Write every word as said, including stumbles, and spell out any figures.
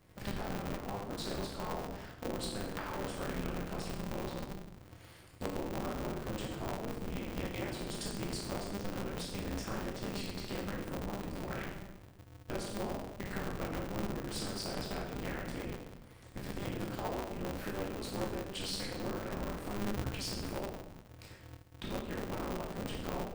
have an awkward sales call or spend hours writing on a custom proposal. Number one, on a coaching call with me and get answers to these questions and others in the time it takes you to get ready for Monday morning. Best of all, you're covered by my one hundred percent satisfaction guarantee. If at the end of the call you don't feel like it was worth it, just say a word and I'll refund your purchase in full. To book your one-on-one coaching call,